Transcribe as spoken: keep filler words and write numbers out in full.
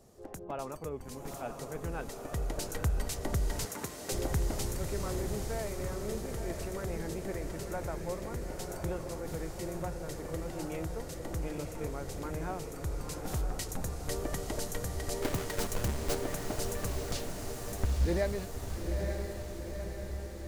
para una producción musical profesional. Lo que más me gusta de N A Music es que manejan diferentes plataformas y los profesores tienen bastante conocimiento en los temas manejados. N A Music